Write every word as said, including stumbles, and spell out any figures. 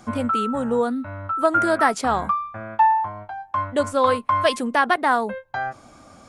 thêm tí mùi luôn. Vâng thưa tả trỏ. Được rồi, vậy chúng ta bắt đầu.